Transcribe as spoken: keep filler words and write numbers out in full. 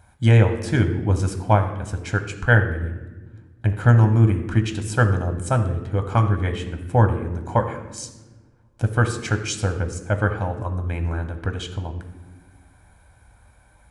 Yale, too, was as quiet as a church prayer meeting, and Colonel Moody preached a sermon on Sunday to a congregation of forty in the courthouse, the first church service ever held on the mainland of British Columbia.